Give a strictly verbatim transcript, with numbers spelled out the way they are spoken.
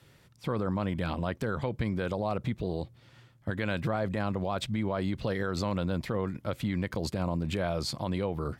throw their money down. Like they're hoping that a lot of people are going to drive down to watch B Y U play Arizona and then throw a few nickels down on the Jazz on the over.